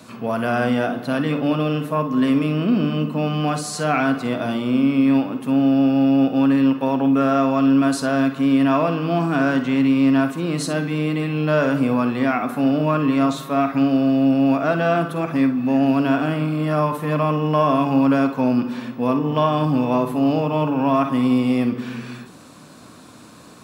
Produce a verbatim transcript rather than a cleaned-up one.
ولا يأتل أولو الفضل منكم والسعة أن يؤتوا أولي القربى والمساكين والمهاجرين في سبيل الله وليعفوا وليصفحوا ألا تحبون أن يغفر الله لكم والله غفور رحيم